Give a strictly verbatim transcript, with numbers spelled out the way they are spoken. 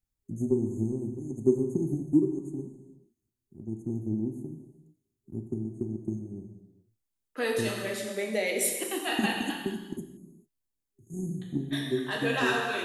direção, de desenho de puramente, né? De desenho não tem muito, não tem. Pô, eu tinha um crush no Ben dez. Adorava.